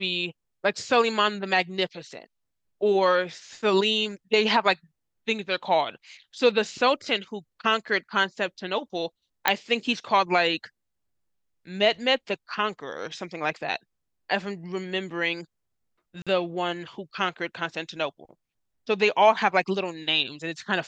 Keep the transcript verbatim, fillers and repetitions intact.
be like Suleiman the Magnificent or Selim. They have like things they're called. So the Sultan who conquered Constantinople, I think he's called like Mehmet the Conqueror or something like that, if I'm remembering the one who conquered Constantinople. So they all have like little names, and it's kind of